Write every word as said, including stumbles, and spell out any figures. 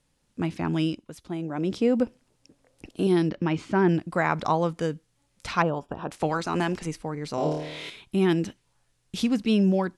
my family was playing Rummikub, and my son grabbed all of the tiles that had fours on them because he's four years old, and he was being more